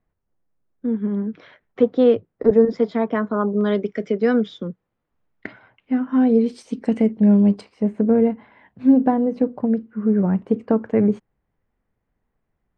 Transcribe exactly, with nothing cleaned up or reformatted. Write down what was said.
Hı hı. Peki, ürün seçerken falan bunlara dikkat ediyor musun? Ya, hayır, hiç dikkat etmiyorum açıkçası. Böyle, bende çok komik bir huy var. TikTok'ta bir